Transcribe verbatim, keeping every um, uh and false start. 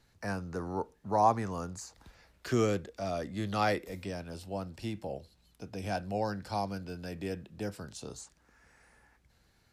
and the R- Romulans could uh, unite again as one people, that they had more in common than they did differences.